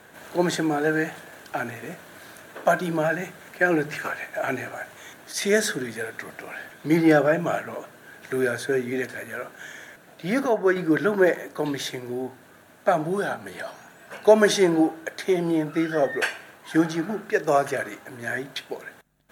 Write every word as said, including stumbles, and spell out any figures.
commission malave anere, party male, calendar aneva. C S Hurijar Totor, Media by Maro, Luya so Yurikajaro. Diego Boygo Lume commission Bambua Mayo. Commission Tamian Tizobro, Yujibu Piedogari, and Yai Chipore.